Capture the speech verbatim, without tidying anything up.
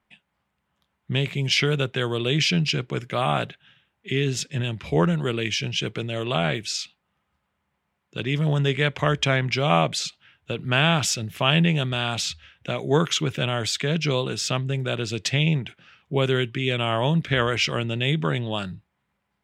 making sure that their relationship with God is an important relationship in their lives. That even when they get part-time jobs, that Mass and finding a Mass that works within our schedule is something that is attained, whether it be in our own parish or in the neighboring one.